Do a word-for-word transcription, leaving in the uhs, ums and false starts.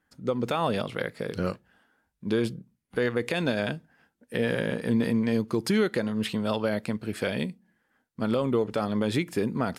dan betaal je als werkgever. Ja. Dus we, we kennen, uh, in, in, in cultuur kennen we misschien wel werk en privé. Maar loondoorbetaling bij ziekte maakt